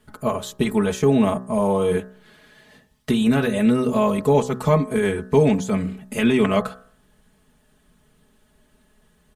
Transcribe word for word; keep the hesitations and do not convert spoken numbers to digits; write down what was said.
og spekulationer og øh, det ene og det andet. Og i går så kom øh, bogen, som alle jo nok